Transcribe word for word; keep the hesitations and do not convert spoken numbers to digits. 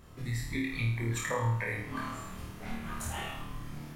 biscuit into strong drink.